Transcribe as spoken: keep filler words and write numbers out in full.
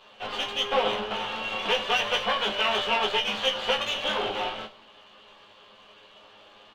At sixty-four. Inside the corner, now as low as eighty-six seventy-two.